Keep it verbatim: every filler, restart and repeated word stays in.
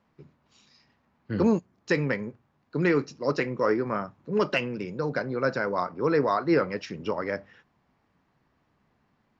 咁、嗯、證明咁你要攞證據噶嘛？咁個定年都好緊要啦，就係話如果你話呢樣嘢存在嘅，